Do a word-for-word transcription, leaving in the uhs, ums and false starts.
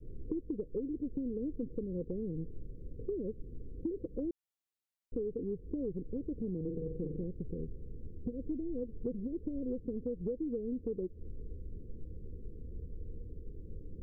fifty to eighty percent less than similar brands. Plus, take all that you save and overcome money on your purchases. Pack your bag with high-quality essentials will be wearing for the